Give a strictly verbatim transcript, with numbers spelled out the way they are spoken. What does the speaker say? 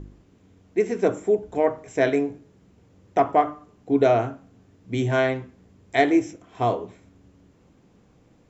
This is a food court selling Tapak Kuda behind Alice's house.